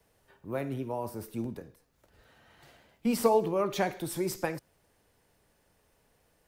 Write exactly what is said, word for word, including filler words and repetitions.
when he was a student. He sold WorldCheck to Swiss banks